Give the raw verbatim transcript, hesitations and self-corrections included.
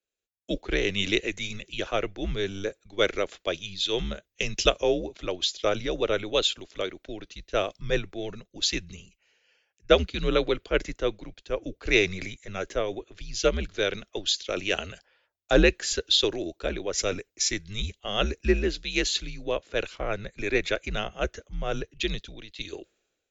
Ukreni li qegħdin jaħarbu mill-gwerra f'pajjiżhom intlaqgħu fl-Awstralja wara li waslu fl-ajrupurti ta' Melbourne u Sydney. Dawn kienu l-ewwel parti ta' grupp ta' Ukreni li ingħataw viża mill-Gvern Awstraljan. Alex Soroka li wasal Sydney qal lill-S B S li huwa ferħan li reġa' ingħaqad mal-ġenituri tiegħu.